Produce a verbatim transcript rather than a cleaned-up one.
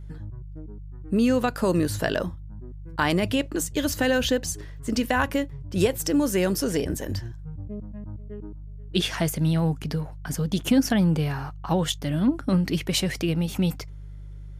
Mio Wachomius Fellow. Ein Ergebnis ihres Fellowships sind die Werke, die jetzt im Museum zu sehen sind. Ich heiße Mio Okido, also die Künstlerin der Ausstellung, und ich beschäftige mich mit